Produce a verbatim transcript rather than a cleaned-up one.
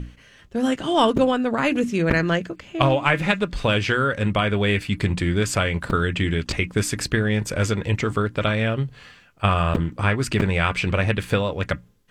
They're like, oh, I'll go on the ride with you. And I'm like, okay. Oh, I've had the pleasure. And by the way, if you can do this, I encourage you to take this experience as an introvert that I am. Um, I was given the option, but I had to fill out like a